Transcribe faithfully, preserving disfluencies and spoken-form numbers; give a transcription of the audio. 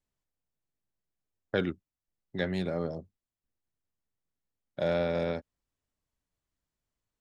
حلو. جميل أوي أوي. آه